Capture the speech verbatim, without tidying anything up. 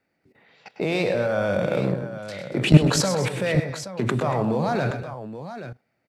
Et, euh, et puis donc ça, on le fait quelque part en morale.